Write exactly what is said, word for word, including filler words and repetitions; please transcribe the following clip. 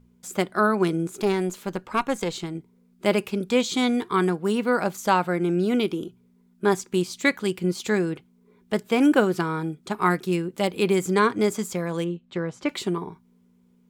that Irwin stands for the proposition that a condition on a waiver of sovereign immunity must be strictly construed, but then goes on to argue that it is not necessarily jurisdictional.